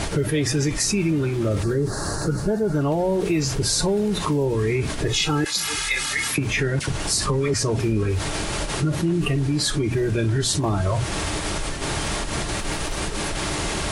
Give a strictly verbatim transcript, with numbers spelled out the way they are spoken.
Her face is exceedingly lovely, but better than all is the soul's glory that shines through every feature so exultingly. Nothing can be sweeter than her smile.